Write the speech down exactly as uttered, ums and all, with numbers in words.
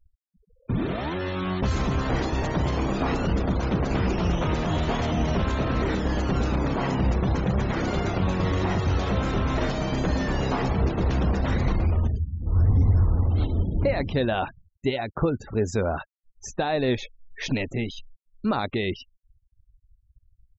Hairkiller, der Kultfriseur. Stylisch, schnittig, mag ich.